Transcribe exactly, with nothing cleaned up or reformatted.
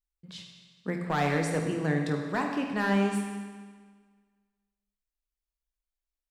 requires that we learn to recognize